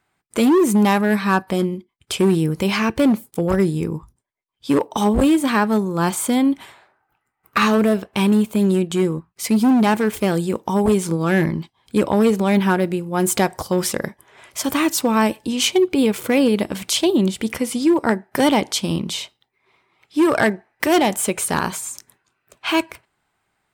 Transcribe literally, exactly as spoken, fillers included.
Things never happen to you. They happen for you. You always have a lesson out of anything you do. So you never fail. You always learn. You always learn how to be one step closer. So that's why you shouldn't be afraid of change, because you are good at change. You are good at success. Heck,